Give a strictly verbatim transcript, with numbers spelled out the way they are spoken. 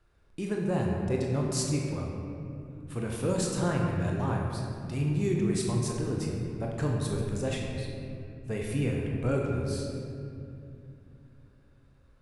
Even then, they did not sleep well. For the first time in their lives, they knew the responsibility that comes with possessions. They feared burglars.